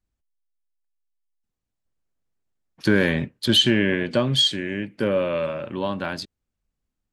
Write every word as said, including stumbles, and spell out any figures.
对，就是当时的卢旺达。